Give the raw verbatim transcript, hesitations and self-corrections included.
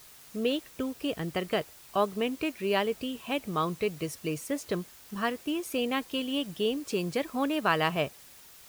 Make to के अंतर्गत augmented reality head mounted display system भारतीय सेना के लिए गेम चेंजर होने वाला है।